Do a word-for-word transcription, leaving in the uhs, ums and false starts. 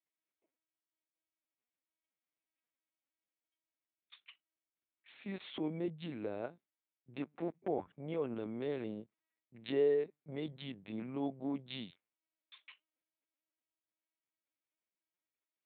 Síso méjìlá di púpọ̀ ní ọ̀nà mẹ́rin jẹ́ méjìdínlógójì.